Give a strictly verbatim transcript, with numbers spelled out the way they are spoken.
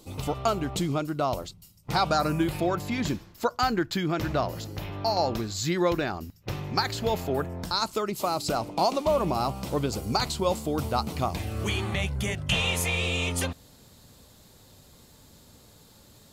for under two hundred dollars. How about a new Ford Fusion for under two hundred dollars? All with zero down. Maxwell Ford, I thirty-five South on the Motor Mile, or visit maxwell ford dot com. We make it easy to